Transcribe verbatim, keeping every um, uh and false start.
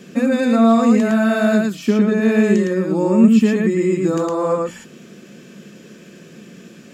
ولایت شده غنچه بیدار